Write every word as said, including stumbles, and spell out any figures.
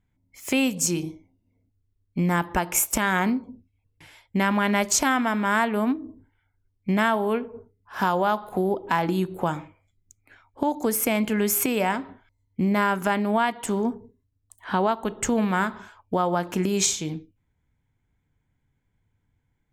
Fiji na Pakistan na mwanachama maalum Nauru hawakualikwa, huku Saint Lucia na Vanuatu hawakutuma wawakilishi.